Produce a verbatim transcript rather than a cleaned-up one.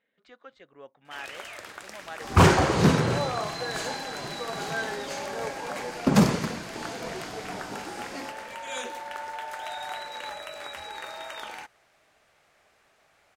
Tieko tiegruok mare, somo mare.